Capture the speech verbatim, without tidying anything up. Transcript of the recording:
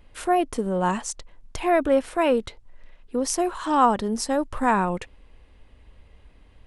afraid to the last, terribly afraid. You were so hard and so proud.